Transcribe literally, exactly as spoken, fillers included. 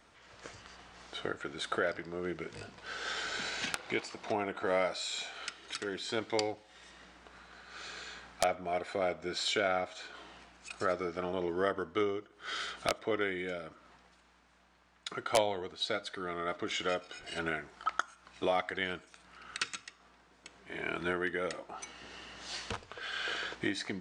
Sorry for this crappy movie, but gets the point across. It's very simple. I've modified this shaft. Rather than a little rubber boot, I put a uh, a collar with a set screw on it. I push it up and then lock it in, and there we go. These can